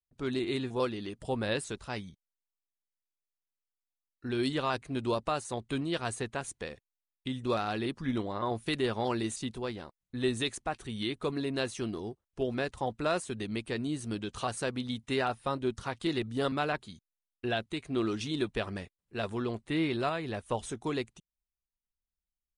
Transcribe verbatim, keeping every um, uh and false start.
Pelé et le vol et les promesses trahies. Le Irak ne doit pas s'en tenir à cet aspect. Il doit aller plus loin en fédérant les citoyens, les expatriés comme les nationaux, pour mettre en place des mécanismes de traçabilité afin de traquer les biens mal acquis. La technologie le permet, la volonté est là et la force collective.